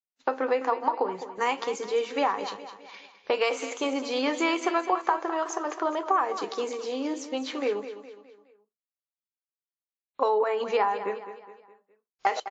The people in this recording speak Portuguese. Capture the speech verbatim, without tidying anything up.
para aproveitar alguma coisa, né? quinze dias de viagem. Pegar esses quinze dias e aí você vai cortar também o orçamento pela metade. quinze dias, vinte mil. Ou é inviável? Acho